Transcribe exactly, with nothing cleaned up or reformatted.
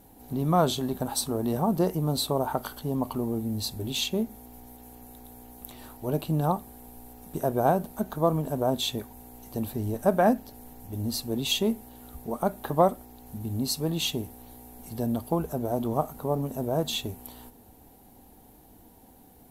ليماج اللي كنحصلوا عليها دائما صورة حقيقية مقلوبة بالنسبة للشيء، ولكنها بأبعاد أكبر من أبعاد الشيء، إذن فهي أبعد بالنسبة للشيء وأكبر بالنسبة للشيء، إذن نقول أبعادها أكبر من أبعاد الشيء.